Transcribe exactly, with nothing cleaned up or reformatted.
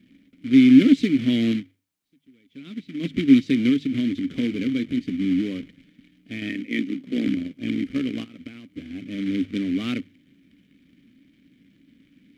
the nursing home situation, obviously most people when you say nursing homes and COVID, everybody thinks of New York and Andrew Cuomo, and we've heard a lot about that, and there's been a lot of